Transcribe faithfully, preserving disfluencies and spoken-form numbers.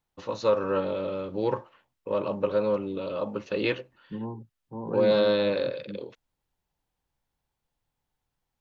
في أثر آه، بور، اللي هو الأب الغني والأب الفقير. اه اه، و... ايوه ايوه.